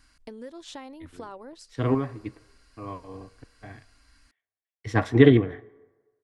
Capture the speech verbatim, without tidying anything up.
And little shining flowers. Seru lah gitu. Kalau kata Ishak sendiri gimana?